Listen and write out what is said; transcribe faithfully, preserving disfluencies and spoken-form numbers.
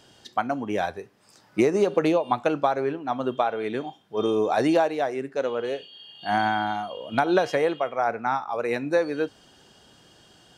பண்ண முடியாது. எது எப்படியோ மக்கள் பார்வையிலும் நமது பார்வையிலும் ஒரு அதிகாரியாக இருக்கிறவர் நல்ல செயல்படுறாருன்னா அவர் எந்த வித